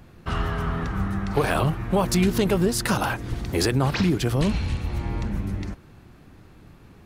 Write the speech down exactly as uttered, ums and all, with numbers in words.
Well, what do you think of this color? Is it not beautiful?